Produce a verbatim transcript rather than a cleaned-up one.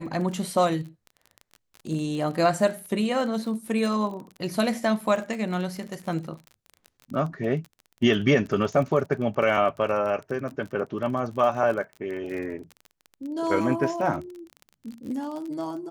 hay mucho sol. Y aunque va a ser frío, no es un frío, el sol es tan fuerte que no lo sientes tanto. Ok. Y el viento no es tan fuerte como para, para darte una temperatura más baja de la que realmente No, está. no, no, no,